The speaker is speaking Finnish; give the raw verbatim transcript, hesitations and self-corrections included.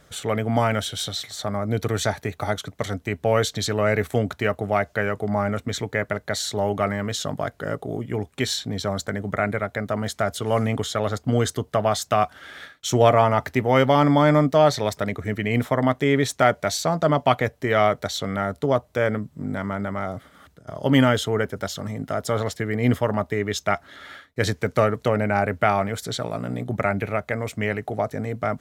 sulla on niin kuin mainos, jossa sanoo, että nyt rysähti kahdeksankymmentä prosenttia pois, niin silloin on eri funktio kuin vaikka joku mainos, missä lukee pelkkä slogan ja missä on vaikka joku julkis, niin se on sitten niin kuin brändirakentamista, että sulla on niin kuin sellaisesta muistuttavasta suoraan aktivoivaan mainontaa, sellaista niin kuin hyvin informatiivista, että tässä on tämä paketti ja tässä on nämä tuotteen, nämä, nämä ominaisuudet ja tässä on hinta, että se on sellaista hyvin informatiivista ja sitten toinen ääripää on just se sellainen niin kuin brändirakennus, mielikuvat ja niin päin